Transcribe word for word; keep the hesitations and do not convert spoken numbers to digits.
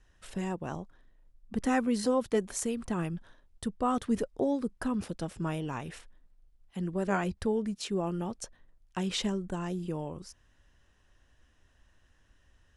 farewell, but I resolved at the same time to part with all the comfort of my life, and whether I told it you or not, I shall die yours.